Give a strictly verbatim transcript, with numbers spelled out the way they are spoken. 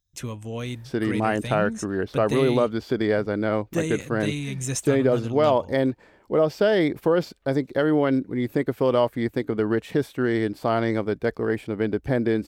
to avoid city my entire things, career. So I they, really love the city, as I know my they, good friend they exist Jenny does as well. Level. And what I'll say, first, I think everyone, when you think of Philadelphia, you think of the rich history and signing of the Declaration of Independence